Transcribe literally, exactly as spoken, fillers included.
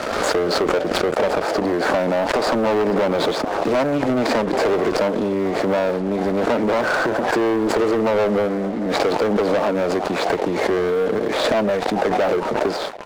super, twoja praca w studiu jest fajna. To są moje ulubione rzeczy. Ja nigdy nie chciałem być celebrytą i chyba nigdy nie będę. Ty zrezygnowałbym, myślę, że to bez wahania z jakichś takich ścianach i tak dalej. To jest